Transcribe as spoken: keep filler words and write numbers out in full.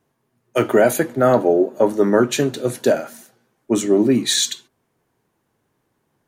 A graphic novel of "The Merchant of Death" was released.